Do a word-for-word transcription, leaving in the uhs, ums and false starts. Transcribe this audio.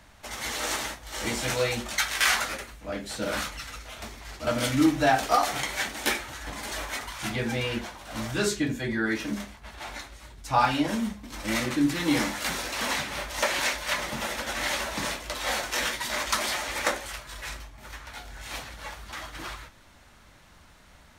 Basically, like so. But I'm going to move that up to give me this configuration. Tie in and continue.